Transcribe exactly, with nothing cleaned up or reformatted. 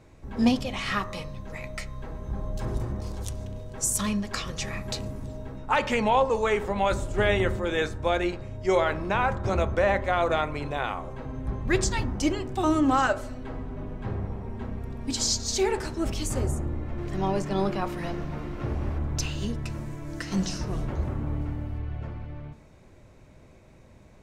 Make it happen, Rick. Sign the contract. I came all the way from Australia for this, buddy. You are not gonna back out on me now. Rich and I didn't fall in love. We just shared a couple of kisses. I'm always gonna look out for him. Take control.